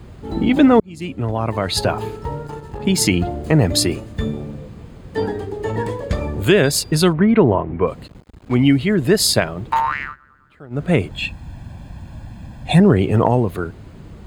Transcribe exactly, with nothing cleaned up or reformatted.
even though he's eaten a lot of our stuff. P C and M C. This is a read-along book. When you hear this sound, turn the page. Henry and Oliver